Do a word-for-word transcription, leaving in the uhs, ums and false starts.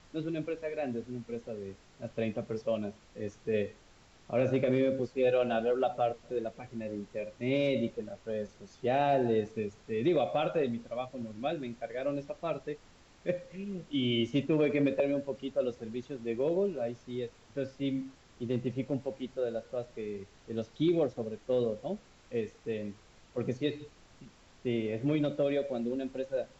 no es una empresa grande, es una empresa de unas treinta personas. Este, ahora sí que a mí me pusieron a ver la parte de la página de internet y que las redes sociales, este, digo, aparte de mi trabajo normal, me encargaron esa parte. Y sí tuve que meterme un poquito a los servicios de Google, ahí sí, entonces sí identifico un poquito de las cosas que, de los keywords sobre todo, ¿no? Este, porque sí es, sí, es muy notorio cuando una empresa